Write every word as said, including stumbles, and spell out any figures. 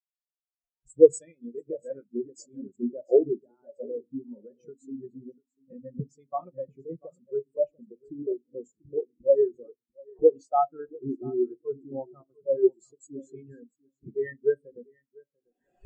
It's worth saying, you know, they've got better, they've got seniors, they've got older guys. I know a few of them are redshirt seniors even. And then with Saint Bonaventure, they've got some great freshmen, but two of their most important players are Courtney Stockard, who was the first two all-conference player, was a six-year senior, and Darren Griffin. And